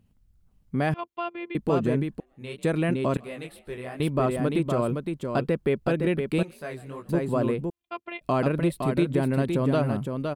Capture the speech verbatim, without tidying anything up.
ਮੈਂ ਬੇਬੀ ਭੋਜਨ, Natureland organics biryani basmati ਚੌਲ ਅਤੇ ਪੇਪਰਗ੍ਰਿਡ ਕਿੰਗ ਸਾਈਜ਼ ਨੋਟਬੁੱਕ ਵਾਲੇ ਆਪਣੇ ਆਰਡਰ ਦੀ ਸਥਿਤੀ ਜਾਣਨਾ ਚਾਹੁੰਦਾ ਹਾਂ।